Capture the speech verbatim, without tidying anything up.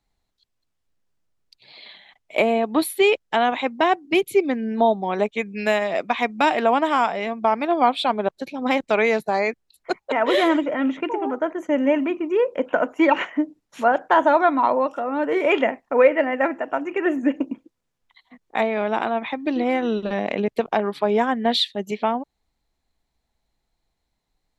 آه، بصي انا بحبها ببيتي من ماما، لكن آه، بحبها لو انا ه- يعني بعملها ما بعرفش اعملها، بتطلع معايا طريه ساعات. لا بصي، انا مش انا مشكلتي في البطاطس اللي هي البيتي دي التقطيع. بقطع صوابع معوقه، ما هو ده- ايه ده هو ايه ده انا ده انت قطعتي كده ازاي؟ ايوه، لا انا بحب اللي هي ال- اللي بتبقى الرفيعه الناشفه دي، فاهمه.